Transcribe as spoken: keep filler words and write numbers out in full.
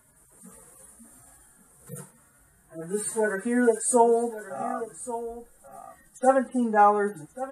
And this sweater here that sold, uh, sold, uh, seventeen dollars.